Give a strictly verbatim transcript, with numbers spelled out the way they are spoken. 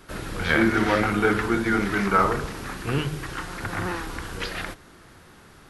Was yeah. he the one who lived with you in Vrindavan? Hmm?